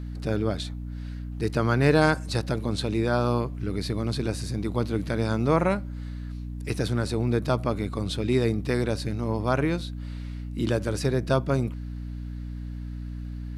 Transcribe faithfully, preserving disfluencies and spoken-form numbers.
Está del Valle. De esta manera ya están consolidados lo que se conoce las sesenta y cuatro hectáreas de Andorra. Esta es una segunda etapa que consolida e integra esos nuevos barrios. Y la tercera etapa